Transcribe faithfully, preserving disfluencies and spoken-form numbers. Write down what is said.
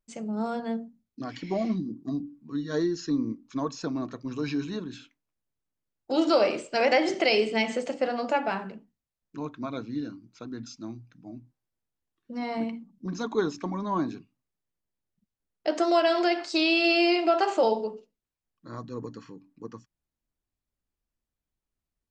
semana. Ah, que bom. Um- e aí, assim, final de semana, tá com os dois dias livres? Os dois, na verdade três, né? Sexta-feira eu não trabalho. Oh, que maravilha. Não sabia disso, não. Que bom. Me, É. me diz uma coisa, você tá morando onde? Eu tô morando aqui em Botafogo. Ah, adoro Botafogo. Botafogo.